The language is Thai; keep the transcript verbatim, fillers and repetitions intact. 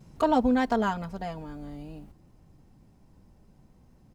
ก็เราเพิ่งได้ตารางนักแสดงมาไง